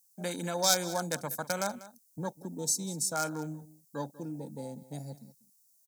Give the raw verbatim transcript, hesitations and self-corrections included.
ɗe ina wawi wonde to fatala nokkuɗo Siin Saalum ɗo kulle ɗe nehete.